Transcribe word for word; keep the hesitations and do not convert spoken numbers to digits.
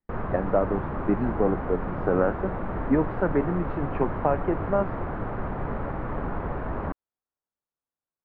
Yani daha doğrusu deniz balıklarını seversin. Yoksa benim için çok fark etmez.